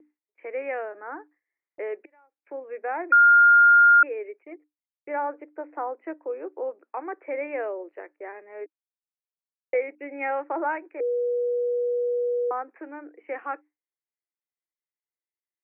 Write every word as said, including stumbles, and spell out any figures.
tereyağına e, biraz pul biber eritip birazcık da salça koyup o ama tereyağı olacak yani zeytinyağı falan ki mantının şey hak